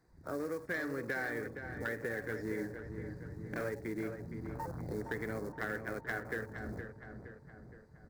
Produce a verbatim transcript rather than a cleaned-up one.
A little family died right there because you L A P D and you freaking overpowered helicopter.